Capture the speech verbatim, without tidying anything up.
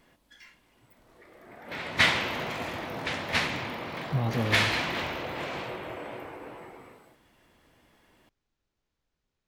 맞아요.